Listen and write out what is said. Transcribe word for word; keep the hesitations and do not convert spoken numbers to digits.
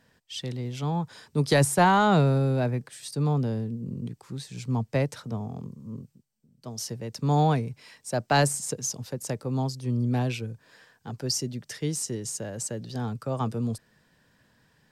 chez les gens. Donc il y a ça, euh, avec justement, de, du coup, je m'empêtre dans, dans ces vêtements et ça passe, ça, en fait, ça commence d'une image un peu séductrice et ça, ça devient un corps un peu monstrueux.